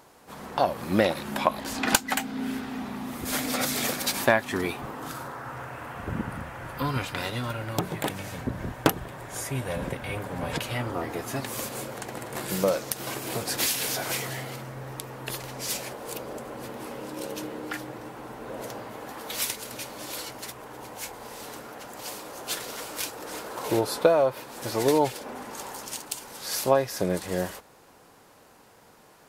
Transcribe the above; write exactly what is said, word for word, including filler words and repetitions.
Oh man, it pops. Factory owner's manual. I don't know if you can even see that at the angle my camera gets it. But let's get this out here. Cool stuff. There's a little slice in it here.